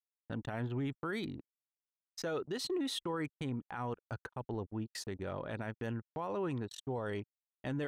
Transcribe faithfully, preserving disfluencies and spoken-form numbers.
Sometimes we freeze. So this news story came out a couple of weeks ago, and I've been following the story, and there